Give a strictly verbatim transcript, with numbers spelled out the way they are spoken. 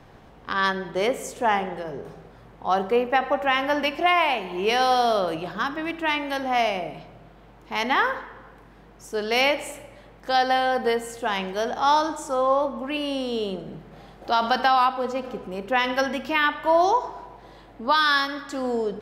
and this triangle. और कहीं पे आपको ट्रायंगल दिख रहा है? ये यहाँ पे भी ट्रायंगल है, है ना? So let's color this triangle also green. तो आप बताओ, आप मुझे कितने ट्रायंगल दिखे आपको? One, two,